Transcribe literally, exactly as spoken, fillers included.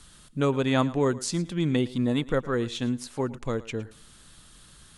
Nobody on board seemed to be making any preparations for departure.